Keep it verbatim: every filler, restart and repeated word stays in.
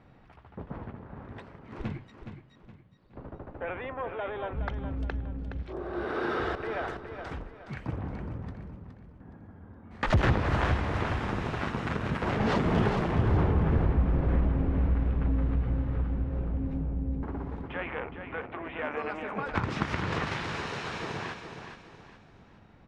Perdimos la delantera. Tira, tira. Jaeger, destruye al enemigo.